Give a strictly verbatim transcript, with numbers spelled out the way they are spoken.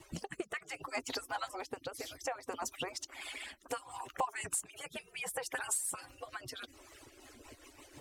i tak dziękuję Ci, że znalazłeś ten czas i że chciałeś do nas przyjść. To powiedz mi, w jakim jesteś teraz momencie, że